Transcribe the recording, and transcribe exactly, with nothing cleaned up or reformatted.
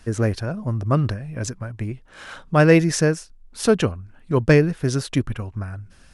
Days later, on the Monday, as it might be, my lady says, "Sir John, your bailiff is a stupid old man.